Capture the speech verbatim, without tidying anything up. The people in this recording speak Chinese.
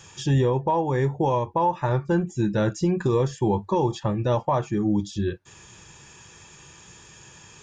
是由包围或包含分子的晶格所构成的化学物质。